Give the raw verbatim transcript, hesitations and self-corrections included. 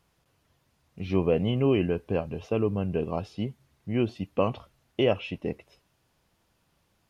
Giovannino est le père de Salomón de Grassi, lui aussi peintre et architecte.